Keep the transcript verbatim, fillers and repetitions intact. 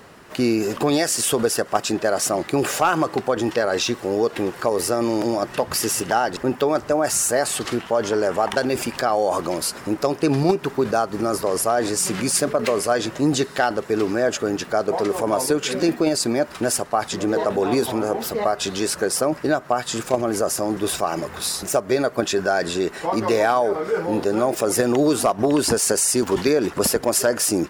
que conhece sobre essa parte de interação, que um fármaco pode interagir com o outro, causando uma toxicidade, então até um excesso que pode levar a danificar órgãos. Então ter muito cuidado nas dosagens, seguir sempre a dosagem indicada pelo médico, indicada pelo farmacêutico, que tem conhecimento nessa parte de metabolismo, nessa parte de excreção e na parte de formalização dos fármacos. Sabendo a quantidade ideal, não fazendo uso, abuso excessivo dele, você consegue sim